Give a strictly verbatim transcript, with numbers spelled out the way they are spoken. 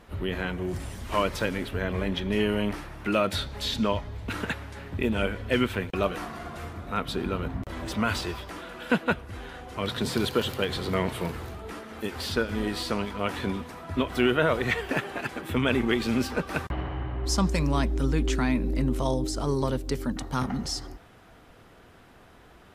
We handle pyrotechnics, we handle engineering, blood, snot, you know, everything. I love it. I absolutely love it. It's massive. I would consider special effects as an art form. It certainly is something I can not do without, for many reasons. Something like the loot train involves a lot of different departments.